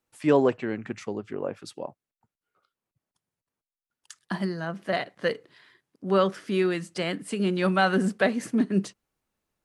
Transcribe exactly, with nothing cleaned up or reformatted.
feel like you're in control of your life as well. I love that, that wealth view is dancing in your mother's basement.